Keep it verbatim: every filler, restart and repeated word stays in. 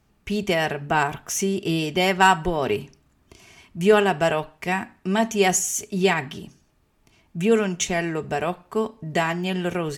Peter Barksy ed Eva Bori, viola barocca Matthias Jaggi, violoncello barocco Daniel Rosi.